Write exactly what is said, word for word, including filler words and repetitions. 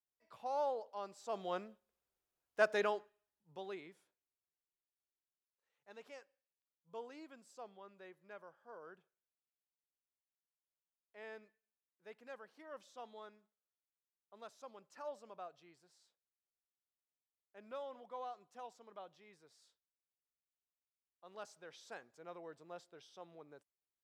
call on someone that they don't believe. And they can't believe in someone they've never heard. And they can never hear of someone unless someone tells them about Jesus. And no one will go out and tell someone about Jesus unless they're sent. In other words, unless there's someone that's